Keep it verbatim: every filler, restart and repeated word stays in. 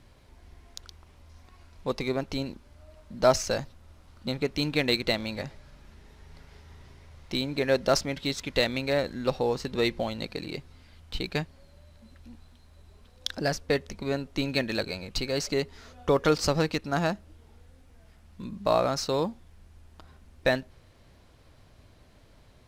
वो तकरीबन तीन दस है, इनके तीन घंटे की टाइमिंग है, तीन घंटे और दस मिनट की इसकी टाइमिंग है लाहौर से दुबई पहुंचने के लिए। ठीक है, लास्ट पे तकरीबन तीन घंटे लगेंगे। ठीक है, इसके टोटल सफ़र कितना है, बारह सौ पैं